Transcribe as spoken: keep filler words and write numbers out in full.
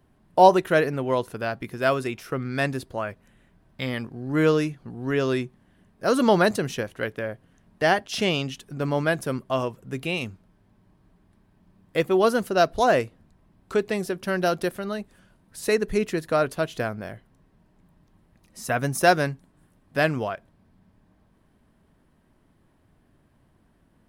all the credit in the world for that, because that was a tremendous play. And really, really, that was a momentum shift right there. That changed the momentum of the game. If it wasn't for that play, could things have turned out differently? Say the Patriots got a touchdown there. seven seven, then what?